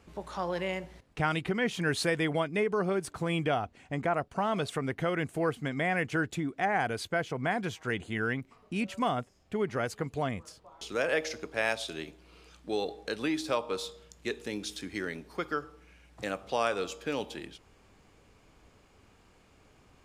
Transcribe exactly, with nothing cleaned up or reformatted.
We'll call it in. County commissioners say they want neighborhoods cleaned up and got a promise from the code enforcement manager to add a special magistrate hearing each month to address complaints. So that extra capacity will at least help us get things to hearing quicker and apply those penalties.